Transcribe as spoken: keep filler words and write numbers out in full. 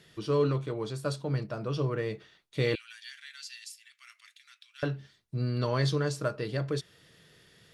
Incluso lo que vos estás comentando sobre que el Olaya Herrera se destine para Parque Natural no es una estrategia pues